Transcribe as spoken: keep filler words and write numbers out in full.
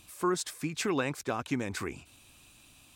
first feature-length documentary.